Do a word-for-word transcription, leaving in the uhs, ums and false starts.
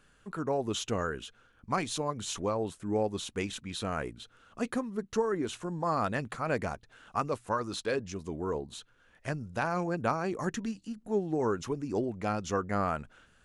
conquered all the stars. My song swells through all the space besides. I come victorious from Mon and Kanagat on the farthest edge of the worlds. And thou and I are to be equal lords when the old gods are gone.